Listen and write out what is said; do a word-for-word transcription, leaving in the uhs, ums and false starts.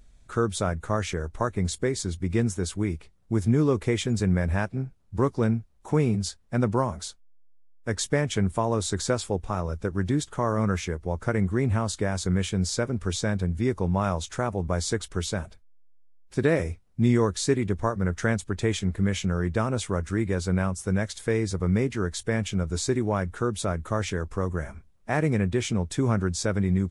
Curbside carshare parking spaces begins this week, with new locations in Manhattan, Brooklyn, Queens, and the Bronx. Expansion follows successful pilot that reduced car ownership while cutting greenhouse gas emissions seven percent and vehicle miles traveled by six percent. Today, New York City Department of Transportation Commissioner Ydanis Rodriguez announced the next phase of a major expansion of the citywide curbside carshare program, adding an additional two hundred seventy new